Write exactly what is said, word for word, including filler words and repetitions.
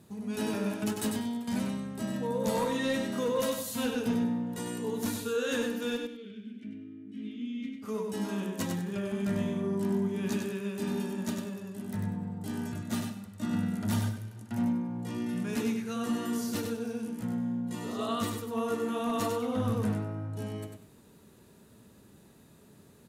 Moje kose osete nikome ne miluje. Mejhana se zatvara